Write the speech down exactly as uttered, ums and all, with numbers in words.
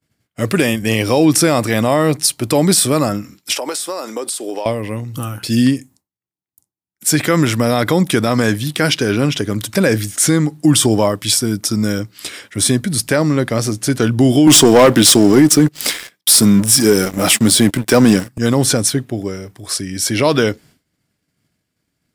un peu dans, dans les rôles, tu sais, entraîneur, tu peux tomber souvent dans le, je tombais souvent dans le mode sauveur, genre. Ouais. Puis, tu sais, comme je me rends compte que dans ma vie, quand j'étais jeune, j'étais comme tout le temps la victime ou le sauveur. Puis, c'est une, je me souviens plus du terme, là, quand ça, tu sais, t'as le bourreau, le sauveur, puis le sauvé, tu sais. Puis, c'est une, euh, je me souviens plus le terme, mais il y a, il y a un nom scientifique pour, euh, pour ces, ces genres de,